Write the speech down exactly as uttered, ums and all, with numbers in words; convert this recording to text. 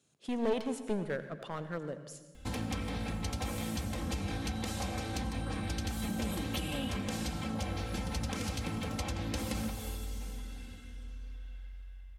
He laid his finger upon her lips.